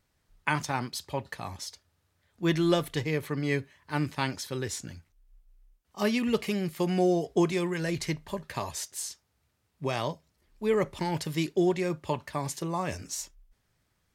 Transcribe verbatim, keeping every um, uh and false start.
at Amps Podcast. We'd love to hear from you, and thanks for listening. Are you looking for more audio-related podcasts? Well, we're a part of the Audio Podcast Alliance.